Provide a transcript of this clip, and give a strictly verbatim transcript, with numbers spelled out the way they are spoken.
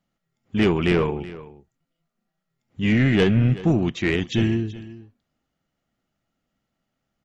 六六，愚人不觉知。